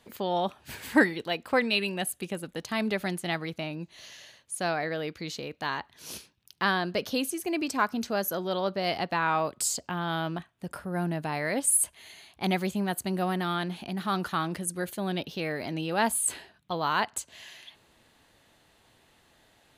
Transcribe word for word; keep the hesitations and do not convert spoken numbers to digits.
for like coordinating this because of the time difference and everything. So I really appreciate that. Um, but Casey's going to be talking to us a little bit about um, the coronavirus and everything that's been going on in Hong Kong, because we're feeling it here in the U S a lot.